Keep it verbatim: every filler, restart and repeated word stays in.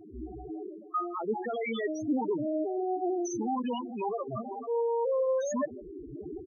അടുക്കളയിലെ ചൂടും ചൂടും നുകർന്ന്